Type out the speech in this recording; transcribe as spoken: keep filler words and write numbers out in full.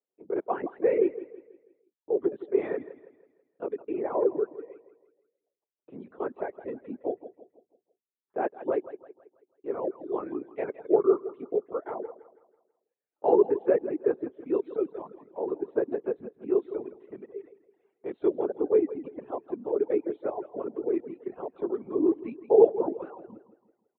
But if I stay over the span of an eight-hour workday, can you contact ten people? That's like, you know, one and a quarter people per hour. All of a sudden, it doesn't feel so daunting. All of a sudden, it doesn't feel so intimidating. And so one of the ways that you can help to motivate yourself, one of the ways that you can help to remove the overwhelm